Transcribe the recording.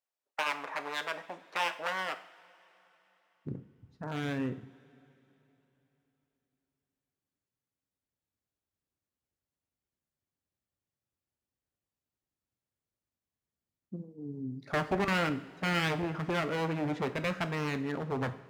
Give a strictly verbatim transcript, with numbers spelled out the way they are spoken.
การทำงานบ้านค่อนยากมาก ใช่ อืม เขาคิดว่า ใช่ พี่เขาคิดว่า เออ ไปอยู่เฉย ๆ ก็ได้คะแนน เงี้ย โอ้โฮ แบบ